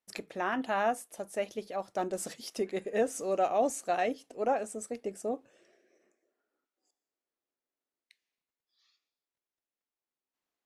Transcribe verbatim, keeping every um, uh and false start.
geplant hast, tatsächlich auch dann das Richtige ist oder ausreicht, oder? Ist das richtig so?